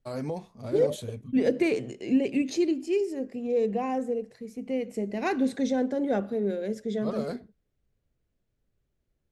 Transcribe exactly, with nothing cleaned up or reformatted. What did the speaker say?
Carrément? Ah ouais, non, je savais pas. Le- t'es- Les utilities, qui est gaz, électricité, et cetera, de ce que j'ai entendu après, euh, est-ce que j'ai Ouais, entendu? ouais.